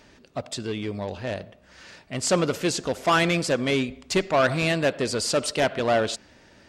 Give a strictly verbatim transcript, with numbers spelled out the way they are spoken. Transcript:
up to the humeral head. And some of the physical findings that may tip our hand that there's a subscapularis